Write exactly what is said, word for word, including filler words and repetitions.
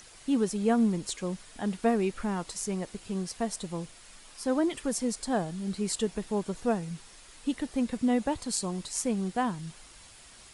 He was a young minstrel, and very proud to sing at the king's festival, so when it was his turn and he stood before the throne, he could think of no better song to sing than